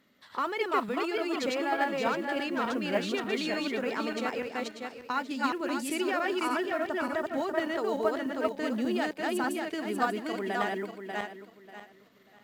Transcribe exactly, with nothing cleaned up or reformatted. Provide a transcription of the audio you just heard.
அமெரிக்க வெளியுறவு செயலாளர் ஜான் கெரி மற்றும் ரஷ்ய வெளியுறவுத்துறை அமைச்சர் ஆகிய இருவரும் சிரியாவில் அமல்படுத்தப்பட்ட போர் நிறுத்த ஒப்பந்தம் குறித்து நியூயார்க்கில் சந்தித்து விவாதிக்க உள்ளனர்.